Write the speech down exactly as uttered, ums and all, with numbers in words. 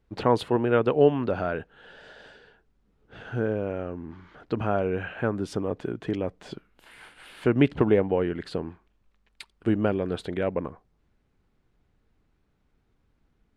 transformerade om det här eh, de här händelserna till, till att, för mitt problem var ju liksom, det var ju Mellanöstern-grabbarna.